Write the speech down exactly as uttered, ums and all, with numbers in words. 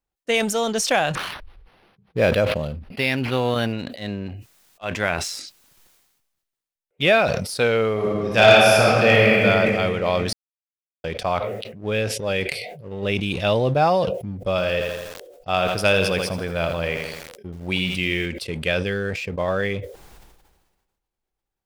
Damsel in distress. Yeah, definitely. Damsel in in a dress. Yeah, so that's something that I would obviously like talk with like Lady L about, but uh, because that is like something that like we do together, Shibari.